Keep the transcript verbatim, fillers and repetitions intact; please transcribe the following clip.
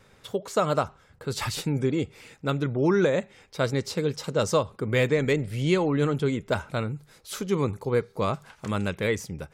속상하다. 그래서 자신들이 남들 몰래 자신의 책을 찾아서 그 매대 맨 위에 올려놓은 적이 있다라는 수줍은 고백과 만날 때가 있습니다.